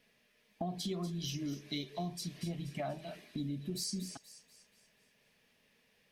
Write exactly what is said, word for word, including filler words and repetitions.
Anti-religieux et anticlérical, il est aussi